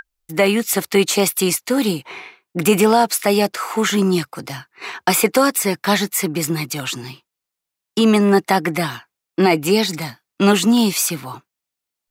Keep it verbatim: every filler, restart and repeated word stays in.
сдаются в той части истории, где дела обстоят хуже некуда, а ситуация кажется безнадежной. Именно тогда надежда нужнее всего.